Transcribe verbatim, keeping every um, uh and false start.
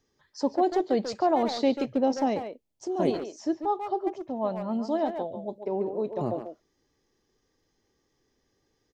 そこはちょっと一から教えてください。つまり、はい、スーパー歌舞伎とは何ぞやと思っておいた方が